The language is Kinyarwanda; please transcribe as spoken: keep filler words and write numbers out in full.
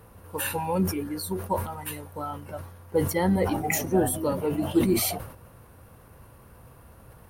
Agaruka ku mpungenge z'uko Abanyarwanda bajyana ibicuruzwa babigurishiriza